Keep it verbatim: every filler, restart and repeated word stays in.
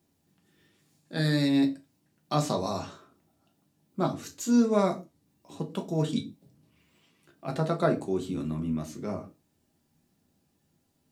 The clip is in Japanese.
えー、朝はまあ普通はホットコーヒー、温かいコーヒーを飲みますが、